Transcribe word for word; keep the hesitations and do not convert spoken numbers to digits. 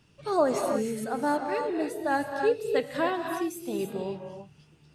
Policies of our Prime Minister keeps the currency stable.